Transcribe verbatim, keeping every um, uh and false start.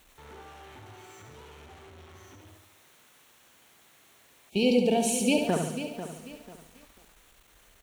Перед рассветом